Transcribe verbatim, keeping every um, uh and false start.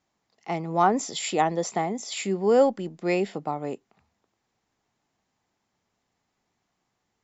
And once she understands, she will be brave about it.